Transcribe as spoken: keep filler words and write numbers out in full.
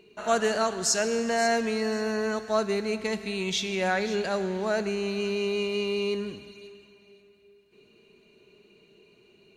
قد أرسلنا من قبلك في شيع الأولين